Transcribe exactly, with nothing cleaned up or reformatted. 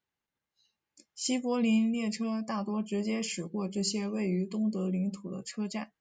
西柏林列车大多直接驶过这些位于东德领土的车站。